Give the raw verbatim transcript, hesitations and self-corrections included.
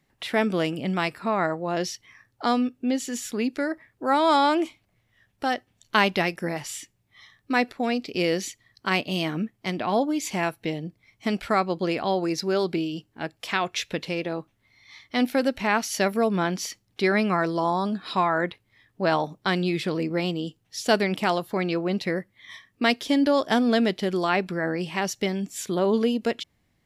trembling in my car was, Um, Missus Sleeper, wrong. But I digress. My point is, I am, and always have been, and probably always will be, a couch potato. And for the past several months, during our long, hard, well, unusually rainy, Southern California winter, my Kindle Unlimited library has been slowly but